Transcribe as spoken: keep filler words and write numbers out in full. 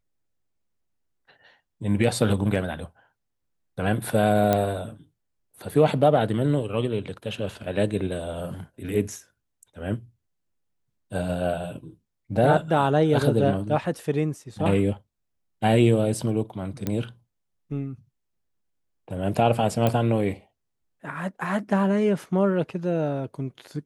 لان بيحصل هجوم جامد عليهم. تمام. ف ففي واحد بقى بعد منه، الراجل اللي اكتشف علاج ال- الايدز. تمام. آه ده عدى عليا، ده اخذ ده ده الموضوع. واحد فرنسي صح؟ ايوه، ايوه، اسمه لوك مانتينير. مم. تمام. تعرف، سمعت عنه ايه؟ عد- عدى عليا في مرة كده، كنت